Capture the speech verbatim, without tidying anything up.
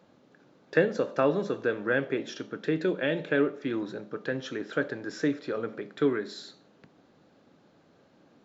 Tens of thousands of them rampage to potato and carrot fields and potentially threaten the safety Olympic tourists.